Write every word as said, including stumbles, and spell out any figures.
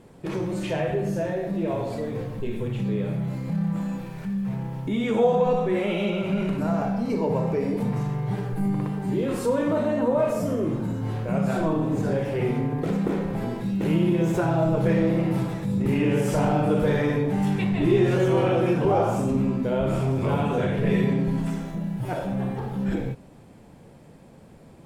Čemu šajde sete osoj e foi de meia. E rouba bem. Na e rouba bem. Wie soll man denn heißen? Das man uns erkennt. Wir sind der Band, wir sind der Band. Wir sollen den heißen, das man uns erkennt.